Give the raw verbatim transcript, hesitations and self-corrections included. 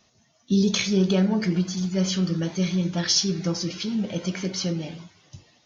Il écrit également que l'utilisation de matériel d'archives dans ce film est exceptionnelle.